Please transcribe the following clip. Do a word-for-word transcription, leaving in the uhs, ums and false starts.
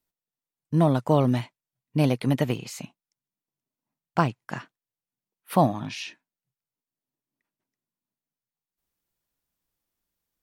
nolla kolme neljäkymmentäviisi. Paikka. Fonge.